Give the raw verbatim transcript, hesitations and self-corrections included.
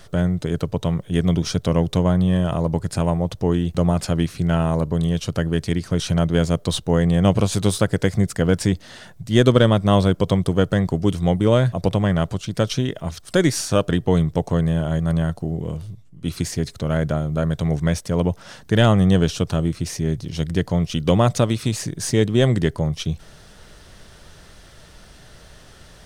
Je to potom jednoduchšie to routovanie, alebo keď sa vám odpojí domáca Wi-Fi alebo niečo, tak viete rýchlejšie nadviazať to spojenie. No proste to sú také technické veci. Je dobré mať naozaj potom tú vé pé enku buď v mobile a potom aj na počítači a vtedy sa pripojím pokojne aj na nejakú Wi-Fi sieť, ktorá je, dajme tomu, v meste, lebo ty reálne nevieš, čo tá Wi-Fi sieť, že kde končí. Domáca Wi-Fi sieť viem, kde končí.